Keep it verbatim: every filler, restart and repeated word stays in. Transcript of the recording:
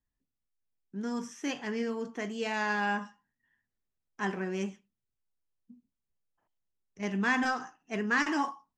No sé, a mí me gustaría al revés. Hermano, hermano,